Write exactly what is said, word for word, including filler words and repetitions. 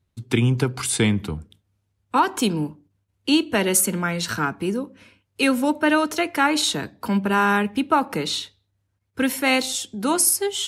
trinta por cento. Ótimo! E para ser mais rápido, eu vou para outra caixa comprar pipocas. Preferes doces